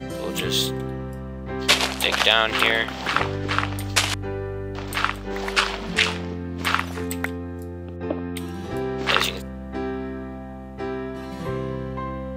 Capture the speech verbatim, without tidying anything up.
We'll just dig down here.